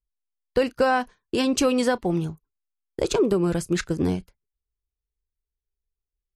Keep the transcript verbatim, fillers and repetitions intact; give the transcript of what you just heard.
Только я ничего не запомнил. Зачем, думаю, раз Мишка знает?